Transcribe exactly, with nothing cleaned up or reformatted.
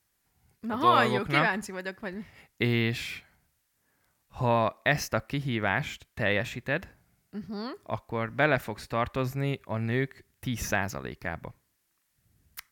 Na halljuk, kíváncsi vagyok, hogy... És ha ezt a kihívást teljesíted, uh-huh. akkor bele fogsz tartozni a nők tíz százalékába.